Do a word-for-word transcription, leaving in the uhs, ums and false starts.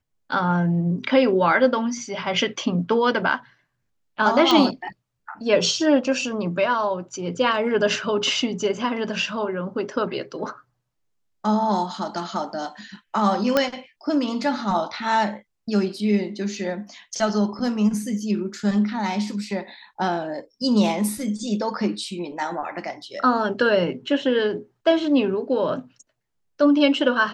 嗯，可以玩儿的东西还是挺多的吧。啊，但是哦，也是就是你不要节假日的时候去，节假日的时候人会特别多。哦，好的好的，哦，因为昆明正好它有一句就是叫做"昆明四季如春"，看来是不是呃一年四季都可以去云南玩儿的感觉？嗯，对，就是，但是你如果冬天去的话，